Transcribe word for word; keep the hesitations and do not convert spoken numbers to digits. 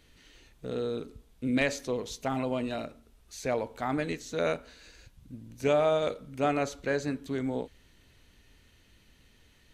mesto stanovanja selo Kamenica, da danas prezentujemo